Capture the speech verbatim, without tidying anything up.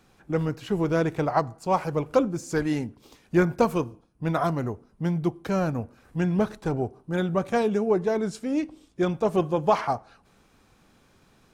لما تشوفوا ذلك العبد صاحب القلب السليم ينتفض من عمله، من دكانه، من مكتبه، من المكان اللي هو جالس فيه، ينتفض الضحى